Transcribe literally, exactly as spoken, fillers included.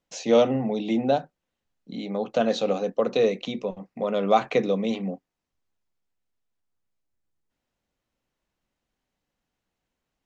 muy linda y me gustan eso, los deportes de equipo. Bueno, el básquet lo mismo.